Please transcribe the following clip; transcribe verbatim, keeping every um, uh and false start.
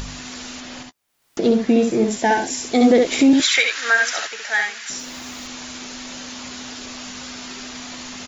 increase in stars in the three straight months of declines.